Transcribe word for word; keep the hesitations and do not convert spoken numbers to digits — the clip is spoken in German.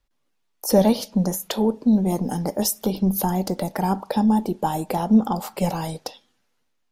Zur Rechten des Toten werden an der östlichen Seite der Grabkammer die Beigaben aufgereiht.